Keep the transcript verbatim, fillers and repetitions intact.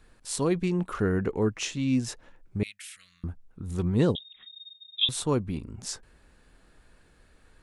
Soybean curd or cheese made from the milk of soybeans.